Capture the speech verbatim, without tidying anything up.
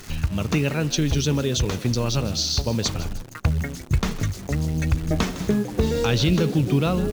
Martí Garrancho i Josep Maria Soler. Fins aleshores, bon vespre. Agenda cultural